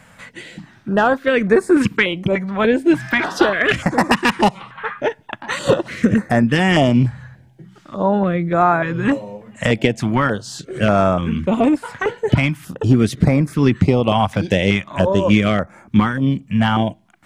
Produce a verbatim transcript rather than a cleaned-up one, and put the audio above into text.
Now I feel like this is fake. Like, what is this picture? And then... Oh my god. It gets worse. Um, painf- he was painfully peeled off at the A- at the oh. E R. Martin now